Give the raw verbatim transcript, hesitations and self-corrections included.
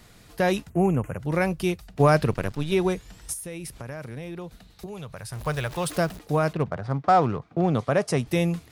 uno para Purranque, cuatro para Puyehue, seis para Río Negro, uno para San Juan de la Costa, cuatro para San Pablo, uno para Chaitén,